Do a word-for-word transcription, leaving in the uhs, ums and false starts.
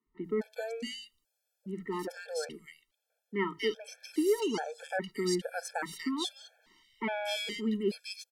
Happy birthday. You've got a story. Now, it feels like our stories are factual, and we may